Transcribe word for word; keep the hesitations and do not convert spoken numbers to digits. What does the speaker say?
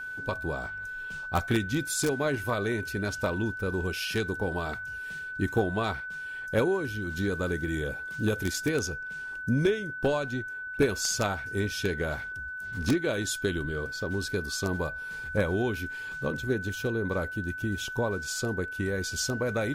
O patuá. Acredito ser o mais valente nesta luta do rochedo com o mar. E com o mar, é hoje o dia da alegria. E a tristeza nem pode pensar em chegar. Diga aí, espelho meu, essa música é do samba, é hoje. Deixa eu lembrar aqui de que escola de samba que é esse samba, é da